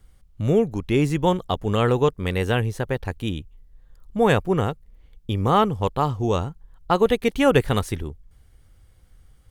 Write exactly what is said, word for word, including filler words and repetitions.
মোৰ গোটেই জীৱন আপোনাৰ লগত মেনেজাৰ হিচাপে থাকি মই আপোনাক ইমান হতাশ হোৱা আগতে কেতিয়াও দেখা নাছিলো।